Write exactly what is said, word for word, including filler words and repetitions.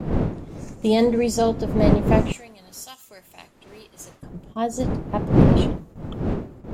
The end result of manufacturing in a software factory is a composite application.